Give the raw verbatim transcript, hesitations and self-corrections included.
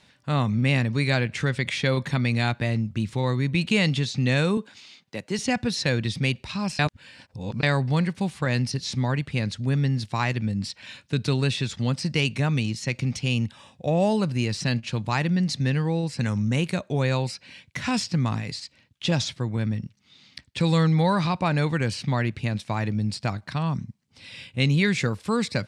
Oh man, we got a terrific show coming up, and before we begin, just know that this episode is made possible by our wonderful friends at Smarty Pants Women's Vitamins, the delicious once-a-day gummies that contain all of the essential vitamins, minerals, and omega oils customized just for women. To learn more, hop on over to smarty pants vitamins dot com. And here's your first of